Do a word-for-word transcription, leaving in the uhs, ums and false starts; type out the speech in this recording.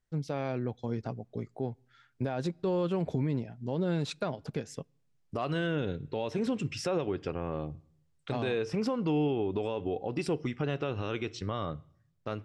닭가슴살로 거의 다 먹고 있고. 근데 아직도 좀 고민이야. 너는 식단 어떻게 했어? 나는 너가 생선 좀 비싸다고 했잖아. 근데 아, 생선도 너가 뭐 어디서 구입하냐에 따라 다르겠지만 난